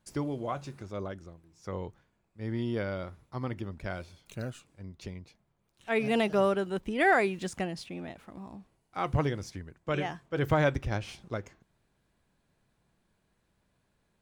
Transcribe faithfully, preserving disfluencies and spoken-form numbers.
still will watch it because I like zombies. So maybe uh, I'm gonna give him cash, cash and change. Are you gonna go to the theater, or are you just gonna stream it from home? I'm probably gonna stream it, but yeah. if, but if I had the cash, like,